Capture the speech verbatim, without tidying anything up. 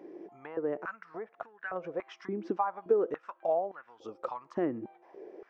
Melee and Rift cooldowns with extreme survivability for all levels of content.